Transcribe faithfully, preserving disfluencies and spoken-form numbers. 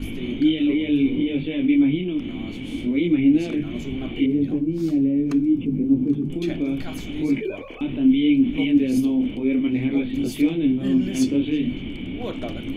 Y el, y el, y, o sea, me imagino, me voy a imaginar que esa niña le debe haber dicho que no fue su culpa, porque la mamá también tiende a no poder manejar las situaciones, ¿no? Entonces